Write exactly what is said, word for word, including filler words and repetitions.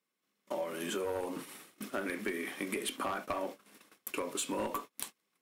or on his own, and it'd be, he'd get his pipe out to have a smoke.